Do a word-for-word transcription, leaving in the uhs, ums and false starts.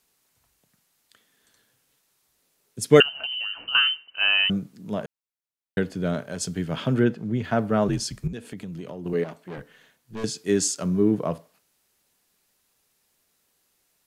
It's worth um, like compared to the S and P five hundred, we have rallied significantly all the way up here. This is a move of